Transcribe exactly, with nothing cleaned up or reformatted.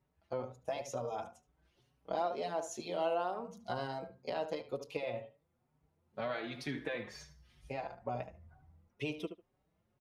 Oh, thanks a lot. Well, yeah, see you around, and yeah, take good care. All right, you too. Thanks. Yeah, bye. P two.